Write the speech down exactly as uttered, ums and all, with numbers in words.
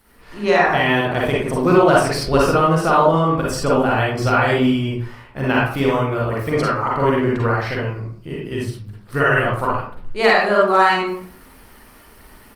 Yeah. And I think it's a little less explicit on this album, but still that anxiety and that feeling that like things are not going in a good direction is very upfront. Yeah, the line,